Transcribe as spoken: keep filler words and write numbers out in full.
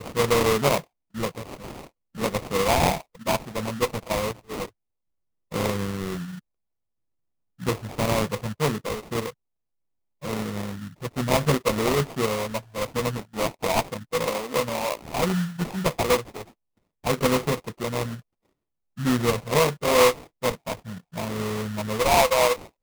Pero no, lo que, lo que se da básicamente es a través de, eh, del sistema de educación pública, es decir, eh, se financia el colegio, las instalaciones nucleares se hacen, pero bueno, hay distintos colegios. Hay colegios que tienen vídeos retos, puertas manebradas,